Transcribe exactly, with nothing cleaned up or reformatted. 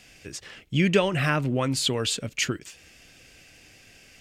You don't have one source of truth.